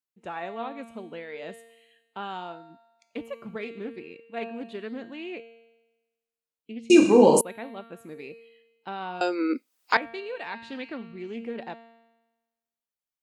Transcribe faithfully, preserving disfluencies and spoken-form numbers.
dialogue is hilarious. Um, it's a great movie. Like, legitimately, E T rules. Like, I love this movie. Um, I think it would actually make a really good episode